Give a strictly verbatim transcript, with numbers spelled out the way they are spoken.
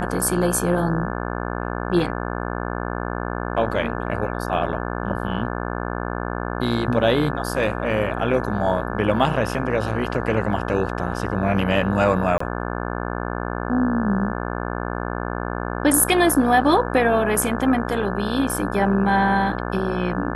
Entonces sí la hicieron bien. Ok, es bueno saberlo. Ujú. Y por ahí, no sé, eh, algo como de lo más reciente que hayas visto, ¿qué es lo que más te gusta? Así como un anime nuevo, nuevo. Mm, Pues es que no es nuevo, pero recientemente lo vi y se llama eh,